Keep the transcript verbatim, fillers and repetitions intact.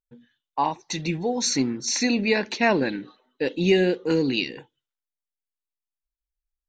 after divorcing Sylvia Callan a year earlier.